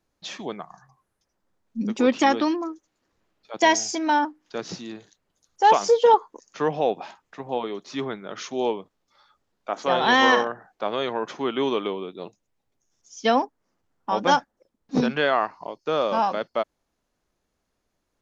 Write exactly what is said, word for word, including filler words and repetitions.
去过哪儿啊？你就是加东吗？加西吗？加西。加西就之后吧，之后有机会你再说吧。打算一会儿，打算一会儿出去溜达溜达去了。行，好的，好先这样，好的，好拜拜。